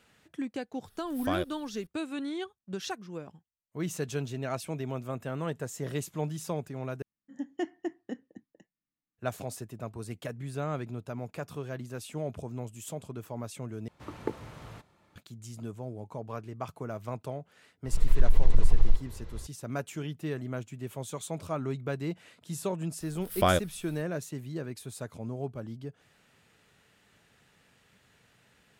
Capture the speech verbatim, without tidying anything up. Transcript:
Lucas Courtin, où enfin... le danger peut venir de chaque joueur. Oui, cette jeune génération des moins de vingt et un ans est assez resplendissante et on l'a... La France s'était imposée quatre buts à un avec notamment quatre réalisations en provenance du centre de formation lyonnais. Qui dix-neuf ans ou encore Bradley Barcola, vingt ans. Mais ce qui fait la force de cette équipe, c'est aussi sa maturité à l'image du défenseur central Loïc Badet qui sort d'une saison Fire. exceptionnelle à Séville avec ce sacre en Europa League.